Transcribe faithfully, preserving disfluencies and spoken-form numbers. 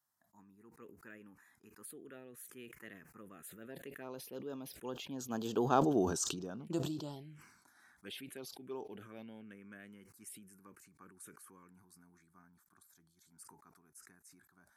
o míru pro Ukrajinu. I to jsou události, které pro vás ve Vertikále sledujeme společně s Naděždou Hábovou. Hezký den. Dobrý den. Ve Švýcarsku bylo odhaleno nejméně tisíc dva případů sexuálního zneužívání v prostředí římskokatolické církve.